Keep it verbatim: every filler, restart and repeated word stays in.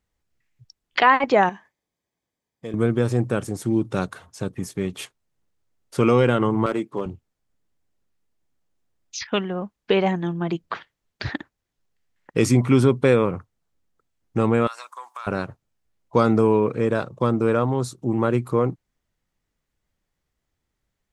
Calla. Él vuelve a sentarse en su butaca, satisfecho. Solo verán a un maricón. Solo verano, marico. Es incluso peor. No me vas a comparar. Cuando era, cuando éramos un maricón,